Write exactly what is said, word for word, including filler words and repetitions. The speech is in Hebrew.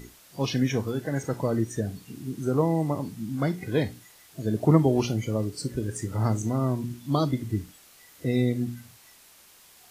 או שמישהו אחר ייכנס לקואליציה. זה לא, מה, מה יקרה? הרי לכולם ברור שהממשלה הזאת סופר יציבה, אז מה, מה הביג דיל?